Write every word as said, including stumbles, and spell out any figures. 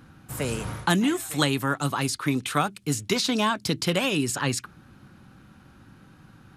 A new flavor of ice cream truck is dishing out to today's ice cream.